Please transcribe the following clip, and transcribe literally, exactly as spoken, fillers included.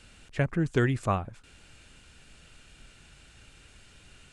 Chapter thirty-five.